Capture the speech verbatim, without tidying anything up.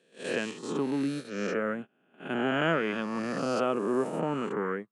and to leave Jerry and marry him when he gets out of her ornery.